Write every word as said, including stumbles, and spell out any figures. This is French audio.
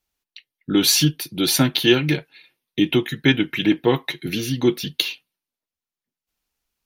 Le site de Saint-Quirgue est occupé depuis l'époque wisigothique.